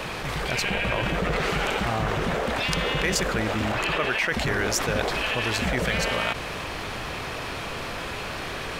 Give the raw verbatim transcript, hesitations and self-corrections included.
That's what we'll call it. Um, basically, the clever trick here is that, well, there's a few things going on.